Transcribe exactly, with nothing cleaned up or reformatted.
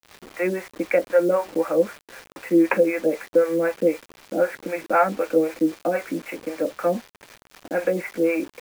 Do is to get the local host to tell you the external I P. Now this can be found by going to I P chicken dot com, and basically